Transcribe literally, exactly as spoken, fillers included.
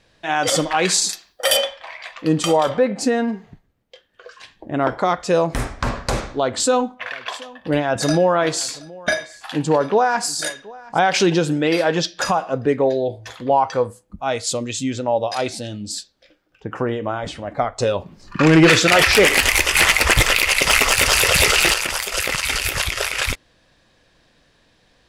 Add some ice into our big tin and our cocktail, like so. We're gonna add some more ice into our glass. I actually just made, I just cut a big old block of ice, so I'm just using all the ice ends to create my ice for my cocktail. I'm gonna give this a nice shake.